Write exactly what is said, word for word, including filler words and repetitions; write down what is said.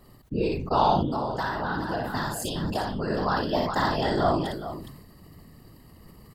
粵港澳大灣區發展更會為一帶一路